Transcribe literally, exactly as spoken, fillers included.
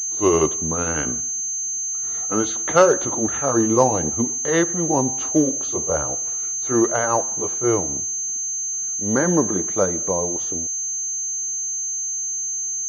third man. And there's a character called Harry Lime, who everyone talks about throughout the film, memorably played by Orson